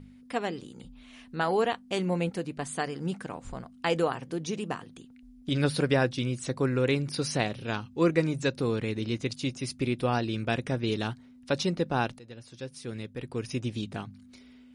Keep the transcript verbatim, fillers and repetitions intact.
Cavallini. Ma ora è il momento di passare il microfono a Edoardo Giribaldi. Il nostro viaggio inizia con Lorenzo Serra, organizzatore degli esercizi spirituali in barca a vela, facente parte dell'associazione Percorsi di Vita.